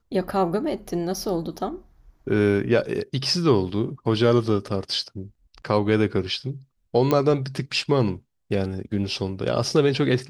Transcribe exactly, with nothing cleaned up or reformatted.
Ya kavga mı ettin? Nasıl oldu tam? Ee, ya e, ikisi de oldu. Hocayla da tartıştım. Kavgaya da karıştım. Onlardan bir tık pişmanım. Yani günün sonunda. Ya aslında beni çok